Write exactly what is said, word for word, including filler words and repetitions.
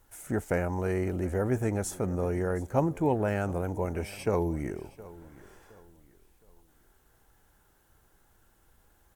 your family, leave everything that's familiar, and come to a land that I'm going to show you.